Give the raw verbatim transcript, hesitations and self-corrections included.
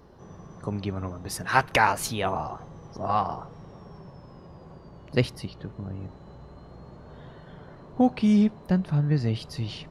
Komm, gehen wir noch mal ein bisschen Hartgas hier. So. sechzig dürfen wir hier. Okay, dann fahren wir sechzig.